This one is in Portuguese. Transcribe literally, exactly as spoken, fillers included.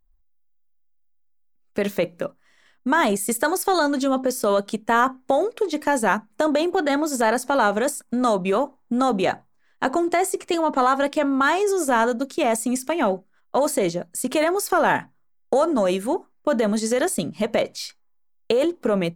Perfeito. Mas, se estamos falando de uma pessoa que está a ponto de casar, também podemos usar as palavras novio, novia. Acontece que tem uma palavra que é mais usada do que essa em espanhol. Ou seja, se queremos falar o noivo, podemos dizer assim, repete. Él prometió